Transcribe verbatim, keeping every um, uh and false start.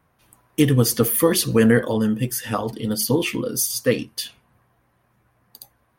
It was the first Winter Olympics held in a socialist state.